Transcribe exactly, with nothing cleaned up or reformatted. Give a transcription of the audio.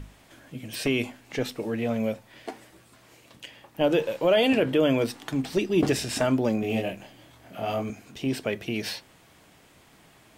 you can see just what we're dealing with. Now, the, what I ended up doing was completely disassembling the unit, um, piece by piece.